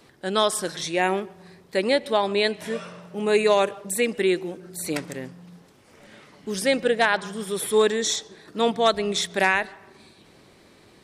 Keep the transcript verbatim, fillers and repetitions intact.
A nossa região tem atualmente o maior desemprego de sempre. Os desempregados dos Açores não podem esperar